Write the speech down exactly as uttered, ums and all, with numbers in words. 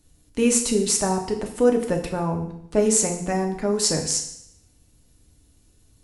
These two stopped at the foot of the throne, facing Thancosis.